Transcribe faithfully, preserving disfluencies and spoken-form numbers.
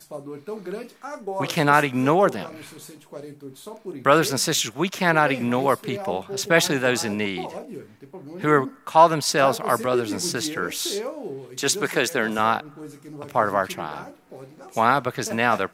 We cannot ignore them. Brothers and sisters, we cannot ignore people, especially those in need, who are, call themselves our brothers and sisters, just because they're not a part of our tribe. Why? Because now they're